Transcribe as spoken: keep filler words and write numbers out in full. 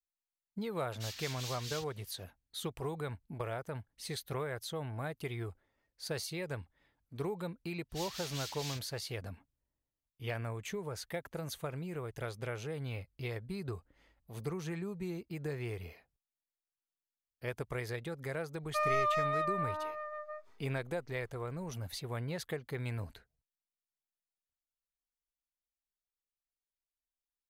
Неважно, кем он вам доводится – супругом, братом, сестрой, отцом, матерью, соседом, другом или плохо знакомым соседом. Я научу вас, как трансформировать раздражение и обиду в дружелюбие и доверие. Это произойдет гораздо быстрее, чем вы думаете. Иногда для этого нужно всего несколько минут.